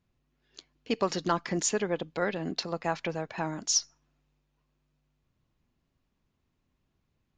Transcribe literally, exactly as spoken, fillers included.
People did not consider it a burden to look after their parents.